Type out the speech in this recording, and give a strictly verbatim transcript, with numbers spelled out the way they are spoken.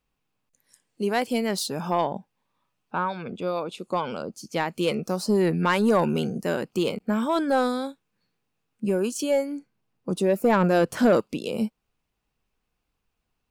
礼拜天的时候，反正我们就去逛了几家店，都是蛮有名的店。然后呢，有一间我觉得非常的特别，